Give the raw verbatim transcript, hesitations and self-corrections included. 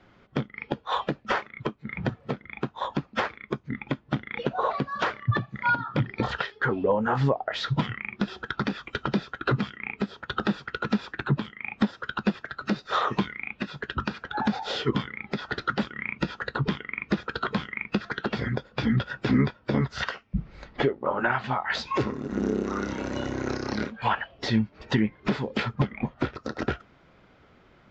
Coronavirus. Coronavirus. One, two, three, four.